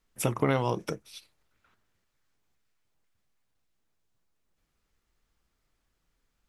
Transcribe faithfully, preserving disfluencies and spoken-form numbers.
alcune volte.